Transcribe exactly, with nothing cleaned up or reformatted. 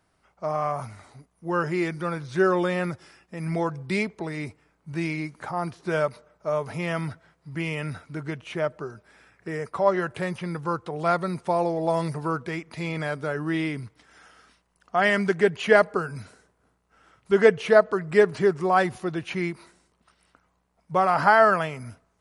uh, where he had done zero in and more deeply the concept of him being the good shepherd. Uh, call your attention to verse eleven. Follow along to verse eighteen as I read. I am the good shepherd. The good shepherd gives his life for the sheep. But a hireling